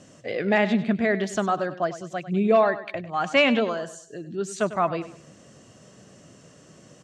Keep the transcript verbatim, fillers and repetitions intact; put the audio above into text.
imagine compared to some other places like New York and Los Angeles, it was still probably